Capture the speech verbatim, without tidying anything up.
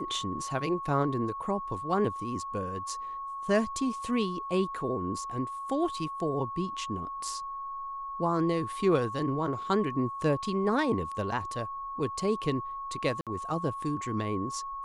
mentions having found in the crop of one of these birds thirty-three acorns and forty-four beech nuts, while no fewer than one hundred thirty-nine of the latter were taken, together with other food remains,